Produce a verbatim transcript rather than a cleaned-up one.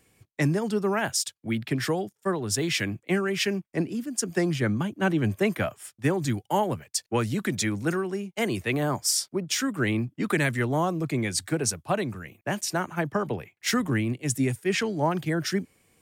And they'll do the rest. Weed control, fertilization, aeration, and even some things you might not even think of. They'll do all of it, while you can do literally anything else. With TruGreen, you can have your lawn looking as good as a putting green. That's not hyperbole. TruGreen is the official lawn care treatment.